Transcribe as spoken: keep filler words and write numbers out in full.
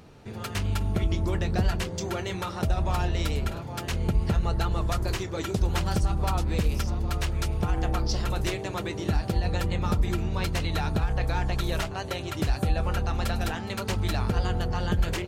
පිටිගොඩ ගල පිටුවනේ මහදවාලේ හැමදාම වග කිව යුතු මහ සභාවේ පාට පක්ෂ හැම දෙයකම බෙදිලා කෙලගන්නේ මාපි උන්මයි තලිලා ගාට ගාට ගිය රට දැගිදිලා කෙලවන තම දඟලන්නේම තොපිලා තලන්න තලන්න